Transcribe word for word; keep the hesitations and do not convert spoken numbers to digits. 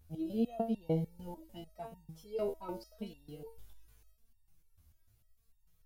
Emilia, Vieno e Garintio, Aŭstrio.